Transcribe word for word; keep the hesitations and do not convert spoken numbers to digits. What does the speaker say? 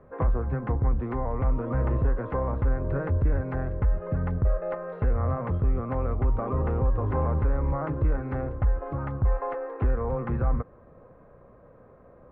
Paso el tiempo contigo hablando y me dice que sola se entretiene. Se gana lo suyo, no le gusta lo de otros, sola se mantiene. Quiero olvidarme.